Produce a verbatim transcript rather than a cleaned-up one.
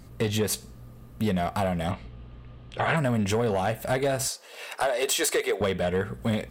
it just, you know, I don't know. Or I don't know, enjoy life, I guess. I, it's just going to get way better when,